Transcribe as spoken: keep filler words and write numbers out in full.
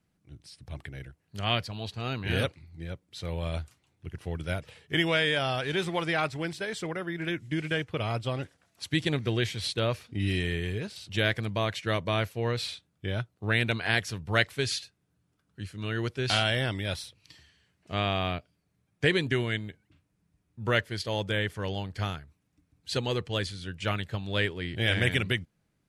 It's the Pumpkinator. Oh, it's almost time, yeah. Yep, yep. So uh, looking forward to that. Anyway, uh, it is one of the Odds Wednesdays, so whatever you do today, put odds on it. Speaking of delicious stuff. Yes. Jack in the Box dropped by for us. Yeah. Random Acts of Breakfast. Are you familiar with this? I am, yes. Uh, they've been doing breakfast all day for a long time. Some other places are Johnny-come-lately. Yeah, and making a big